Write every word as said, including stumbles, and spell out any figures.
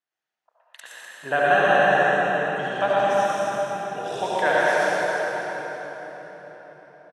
La main, il passe au rocas.